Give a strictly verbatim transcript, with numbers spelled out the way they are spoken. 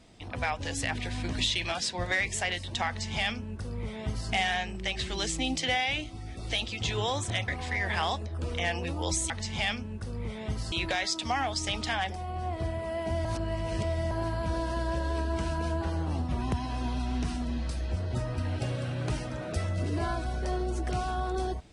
about this after Fukushima, so we're very excited to talk to him. And thanks for listening today. Thank you, Jules and Rick, for your help, and we will see to him. See you guys tomorrow, same time.